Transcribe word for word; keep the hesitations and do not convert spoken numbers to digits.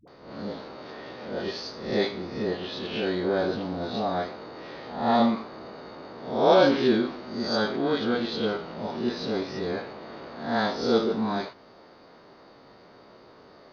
Just, yeah, just to show you where this one is like. Um, what I do is I always register off this face here, uh, so that my